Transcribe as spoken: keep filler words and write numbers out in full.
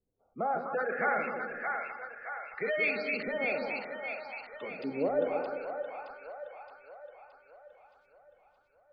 Master Hank, Crazy Hank. Continuar.